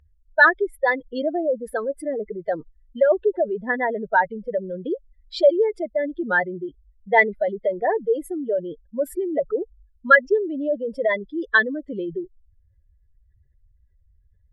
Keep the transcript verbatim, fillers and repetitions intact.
పాకిస్తాన్ ఇరవై ఐదు సంవత్సరాల క్రితం లౌకిక విధానాలను పాటించడం నుండి షరియా చట్టానికి మారింది. దాని ఫలితంగా దేశంలోని ముస్లింలకు మద్యం వినియోగించడానికి అనుమతి లేదు.